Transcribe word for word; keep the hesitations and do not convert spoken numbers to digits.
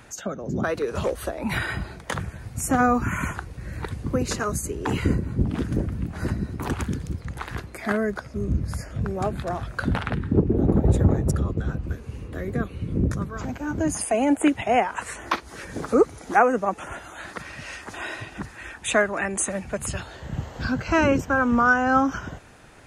Total, I do the whole thing. So we shall see. Caracluse, Love Rock. I'm not quite sure why it's called that, but there you go. Love Rock. Check out this fancy path. Oop, that was a bump. I'm sure it'll end soon, but still. Okay, it's about a mile